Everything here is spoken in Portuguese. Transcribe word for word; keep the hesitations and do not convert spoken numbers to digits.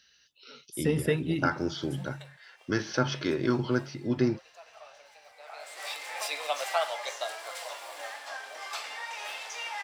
Sim, e, sim. E, à consulta. Mas sabes que eu relati- o dentista. 지금 가면 사람 없겠다.